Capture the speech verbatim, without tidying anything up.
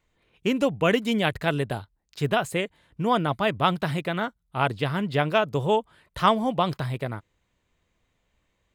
ᱤᱧ ᱫᱚ ᱵᱟᱹᱲᱤᱡ ᱤᱧ ᱟᱴᱠᱟᱨ ᱞᱮᱫᱟ ᱪᱮᱫᱟᱜ ᱥᱮ ᱱᱚᱶᱟ ᱱᱟᱯᱟᱭ ᱵᱟᱝ ᱛᱟᱦᱮᱸ ᱠᱟᱱᱟ ᱟᱨ ᱡᱟᱦᱟᱱ ᱡᱟᱸᱜᱟ ᱫᱚᱦᱚ ᱴᱷᱟᱶ ᱦᱚᱸ ᱵᱟᱝ ᱛᱟᱦᱮᱸ ᱠᱟᱱᱟ ᱾